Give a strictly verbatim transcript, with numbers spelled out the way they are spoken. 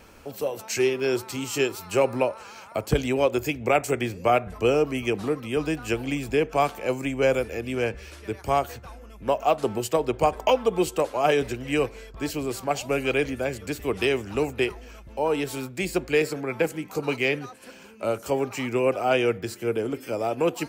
All sorts of trainers, t-shirts, job lot. I tell you what, they think Bradford is bad. Birmingham, bloody hell, they're junglies. They park everywhere and anywhere. They park not at the bus stop, they park on the bus stop. Ayo junglio. This was a smash burger, really nice disco. Dave loved it. Oh yes, it was a decent place. I'm going to definitely come again. Uh, Coventry Road, Ayo disco Dave. Look at that. No chip.